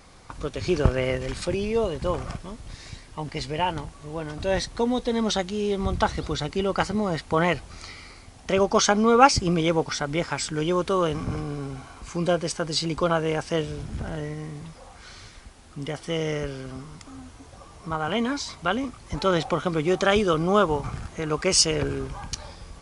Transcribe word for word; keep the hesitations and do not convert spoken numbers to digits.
protegido de, del frío, de todo, ¿no? Aunque es verano. Pues bueno, entonces, ¿cómo tenemos aquí el montaje? Pues aquí lo que hacemos es poner, traigo cosas nuevas y me llevo cosas viejas, lo llevo todo en, en fundas de estas de silicona de hacer eh, de hacer magdalenas, ¿vale? Entonces, por ejemplo, yo he traído nuevo eh, lo que es el